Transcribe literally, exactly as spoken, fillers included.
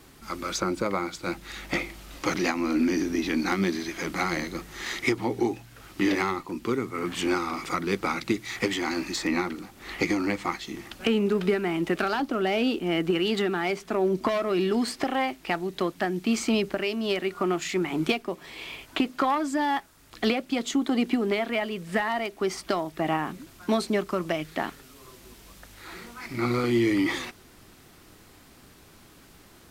abbastanza vasta, e parliamo del mese di gennaio, mese di febbraio, ecco, che poi oh, bisognava comporre, però bisognava fare le parti e bisognava insegnarle, e che non è facile. E indubbiamente, tra l'altro lei eh, dirige, maestro, un coro illustre che ha avuto tantissimi premi e riconoscimenti. Ecco, che cosa le è piaciuto di più nel realizzare quest'opera, Monsignor Corbetta? No, io...